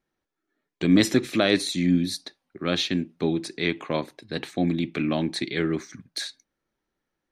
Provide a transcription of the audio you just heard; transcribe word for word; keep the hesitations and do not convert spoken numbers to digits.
Domestic flights used Russian-built aircraft that formerly belonged to Aeroflot.